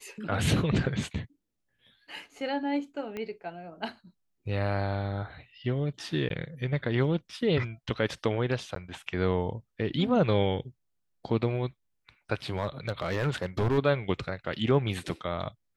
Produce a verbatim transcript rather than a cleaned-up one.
あ、そうなんですね。知らない人を見るかのような。いやー、幼稚園、え、なんか幼稚園とかちょっと思い出したんですけど、え、はい。今の子供たちも、なんかやるんですかね、泥団子とか、なんか色水とか、